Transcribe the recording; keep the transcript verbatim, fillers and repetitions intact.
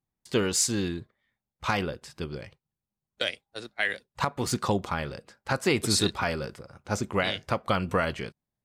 是 pilot 对不对？对，他是 pilot， 他不是 co-pilot， 他这一次是 pilot， 他是 grad、嗯、Top Gun graduate。